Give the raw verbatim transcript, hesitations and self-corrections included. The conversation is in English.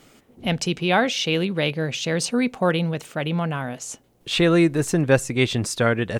M T P R's Shaylee Rager shares her reporting with Freddie Monaris. Shaylee, this investigation started at